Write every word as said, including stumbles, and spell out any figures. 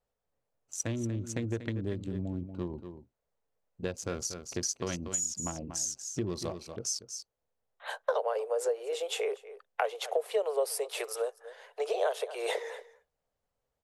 sem, sem depender de muito dessas questões mais filosóficas. Não, aí, mas aí a gente, a gente confia nos nossos sentidos, né? Ninguém acha que